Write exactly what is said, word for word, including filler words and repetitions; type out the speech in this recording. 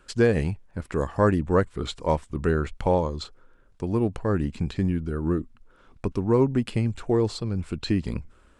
Next day, after a hearty breakfast off the bear's paws, the little party continued their route, but the road became toilsome and fatiguing.